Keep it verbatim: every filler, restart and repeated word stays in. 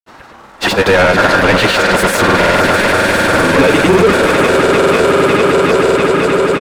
Ich hätte ja kein Recht, das zu